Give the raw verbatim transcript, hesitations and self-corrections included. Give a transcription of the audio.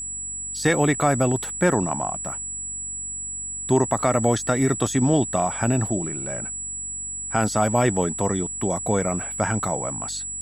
Se oli kaivellut perunamaata. Turpakarvoista irtosi multaa hänen huulilleen. Hän sai vaivoin torjuttua koiran vähän kauemmas.